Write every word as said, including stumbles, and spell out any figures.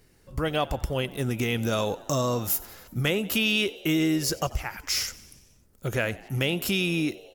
bring up a point in the game, though, of Mankey is a patch. Okay? Mankey